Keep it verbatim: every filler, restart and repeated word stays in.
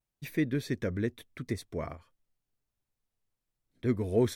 qui fait de ces tablettes tout espoir. De grosses